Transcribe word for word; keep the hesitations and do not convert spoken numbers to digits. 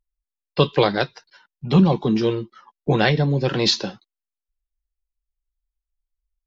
Tot plegat dóna al conjunt un aire modernista.